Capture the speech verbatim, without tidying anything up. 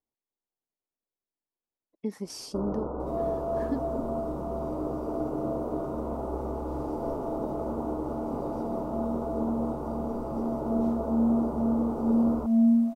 しんど。